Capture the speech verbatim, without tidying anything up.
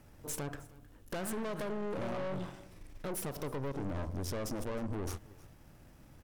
Da sind wir dann äh, ernsthafter geworden. Genau, wir saßen auf eurem Hof.